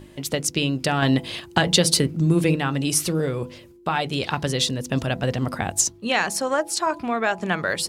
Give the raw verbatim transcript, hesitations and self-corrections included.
that's being done uh, just to moving nominees through by the opposition that's been put up by the Democrats. Yeah, so let's talk more about the numbers.